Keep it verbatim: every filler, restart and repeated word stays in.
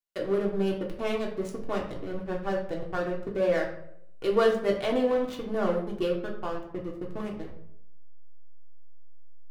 that would have made the pang of disappointment in her husband harder to bear. It was that anyone should know he gave her cause for disappointment.